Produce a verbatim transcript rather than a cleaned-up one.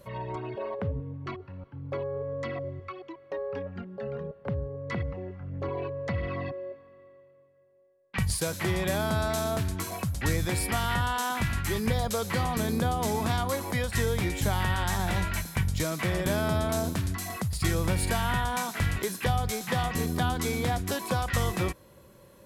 Suck it up with a smile. You're never gonna know how it feels till you try. Jump it up, steal the style. It's doggy, doggy, doggy at the top of the